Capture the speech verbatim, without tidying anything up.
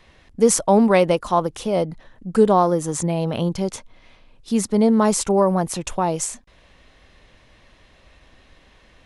This hombre they call the Kid, Goodall is his name, ain't it? He's been in my store once or twice.